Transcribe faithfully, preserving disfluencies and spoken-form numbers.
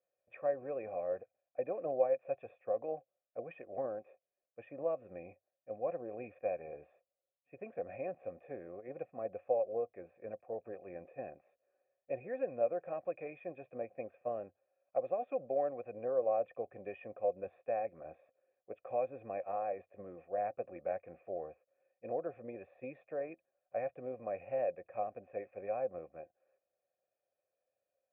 I try really hard. I don't know why it's such a struggle. I wish it weren't. But she loves me, and what a relief that is. She thinks I'm handsome, too, even if my default look is inappropriately intense. And here's another complication, just to make things fun. I was also born with a neurological condition called nystagmus, which causes my eyes to move rapidly back and forth. In order for me to see straight, I have to move my head to compensate for the eye movement.